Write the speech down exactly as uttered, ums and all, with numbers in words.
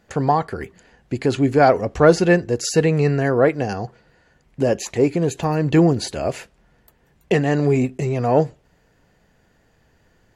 for mockery, because we've got a president that's sitting in there right now that's taking his time doing stuff, and then we, you know,